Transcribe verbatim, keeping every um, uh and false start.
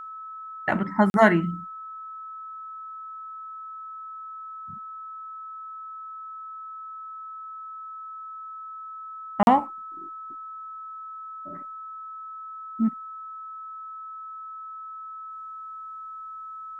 لا بتهزري. اه.